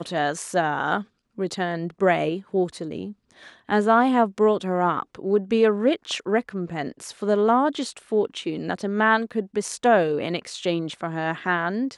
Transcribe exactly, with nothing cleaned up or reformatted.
sir," returned Bray haughtily, "as I have brought her up, would be a rich recompense for the largest fortune that a man could bestow in exchange for her hand.